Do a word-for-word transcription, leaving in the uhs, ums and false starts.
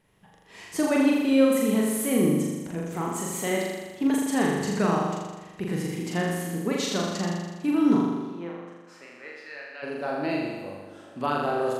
So when he feels he has sinned, Pope Francis said, he must turn to God, because if he turns to the witch doctor, he will not be healed. Se invece di andare dal medico va dallo